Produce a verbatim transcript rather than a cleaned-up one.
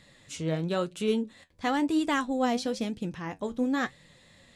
主持人佑君，台湾第一大户外休闲品牌欧都娜